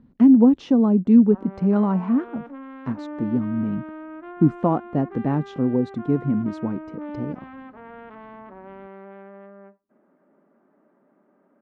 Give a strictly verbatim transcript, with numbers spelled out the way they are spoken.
"And what shall I do with the tail I have?" asked the young mink, who thought that the bachelor was to give him his white-tipped tail.